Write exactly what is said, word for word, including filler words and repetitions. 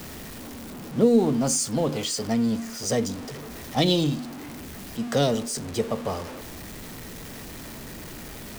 Ну, насмотришься на них за один-то. Они и кажутся, где попало.